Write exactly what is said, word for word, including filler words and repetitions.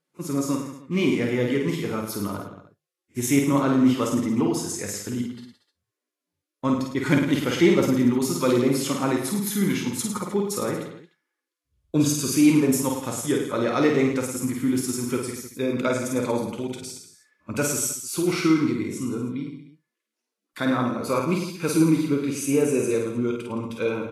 So, so, nee, er reagiert nicht irrational. Ihr seht nur alle nicht, was mit ihm los ist. Er ist verliebt. Und ihr könnt nicht verstehen, was mit ihm los ist, weil ihr längst schon alle zu zynisch und zu kaputt seid, um es zu sehen, wenn es noch passiert. Weil ihr alle denkt, dass das ein Gefühl ist, das im, vierzigsten, äh, im dreißigsten Jahrtausend tot ist. Und das ist so schön gewesen irgendwie. Keine Ahnung, also hat mich persönlich wirklich sehr, sehr, sehr berührt. Und äh,